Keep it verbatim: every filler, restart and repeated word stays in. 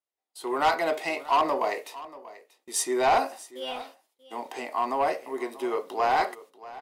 So we're not going to paint on the white. You see that? Yeah. Don't paint on the white. We're going to do it black,